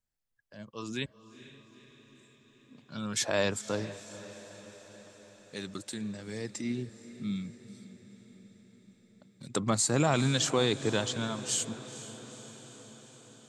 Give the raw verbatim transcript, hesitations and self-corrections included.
فاهم قصدي؟ انا مش عارف طيب. البروتين النباتي. امم طب ما تسهلها علينا شويه كده عشان انا مش.